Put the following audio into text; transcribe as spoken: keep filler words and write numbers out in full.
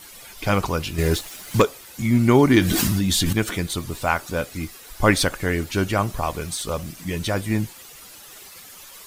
chemical engineers. But you noted the significance of the fact that the party secretary of Zhejiang province, um, Yuan Jiajun,